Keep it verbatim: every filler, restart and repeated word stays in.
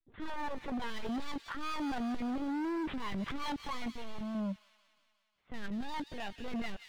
เธอสบายมากผ้ามันมันนุ่มๆแถมผ้ากลายเป็นสามารถปรับระดับ